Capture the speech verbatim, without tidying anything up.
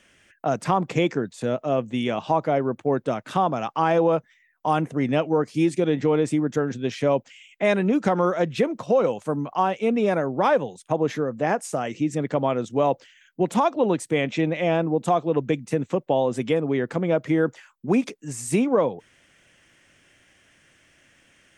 Uh, Tom Kakert uh, of the uh, Hawkeye Report dot com out of Iowa on three Network. He's going to join us. He returns to the show. And a newcomer, uh, Jim Coyle from uh, Indiana Rivals, publisher of that site. He's going to come on as well. We'll talk a little expansion, and we'll talk a little Big Ten football as, again, we are coming up here week zero